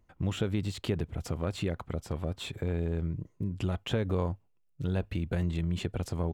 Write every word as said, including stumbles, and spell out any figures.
Muszę wiedzieć, kiedy pracować, jak pracować, dlaczego lepiej będzie mi się pracowało,